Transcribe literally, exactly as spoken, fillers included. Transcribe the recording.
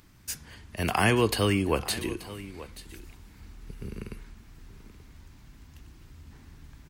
and I will tell you what to do. Mm.